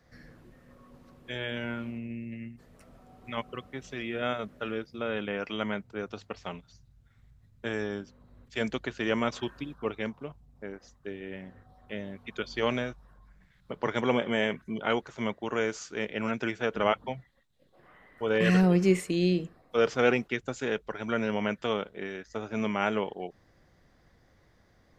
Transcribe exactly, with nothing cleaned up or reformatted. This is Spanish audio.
Em, no, creo que sería tal vez la de leer la mente de otras personas. Eh, Siento que sería más útil, por ejemplo, este, en situaciones. Por ejemplo, me- me- algo que se me ocurre es eh, en una entrevista de trabajo poder, Ah, oye, sí. poder saber en qué estás, eh, por ejemplo, en el momento eh, estás haciendo mal o, o